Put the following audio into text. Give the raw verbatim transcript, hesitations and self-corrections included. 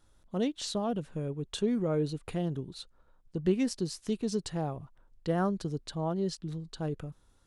On each side of her were two rows of candles, the biggest as thick as a tower, down to the tiniest little taper.